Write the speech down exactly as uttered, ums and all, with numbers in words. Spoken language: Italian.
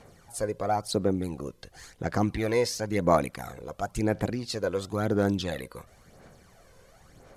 di Palazzo Benvengut, la campionessa diabolica, la pattinatrice dallo sguardo angelico.